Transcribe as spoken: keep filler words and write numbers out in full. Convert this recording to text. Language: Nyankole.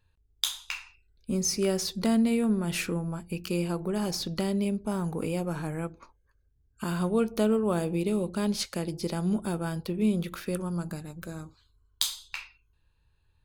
Ensi ya Sudan ey'omu mashuuma ekehagura aha Sudan empango ey'Abaharabu ahabwa orutaro orwabireho kandi kikarugiramu abantu baingi kuferwa amagara gaabo.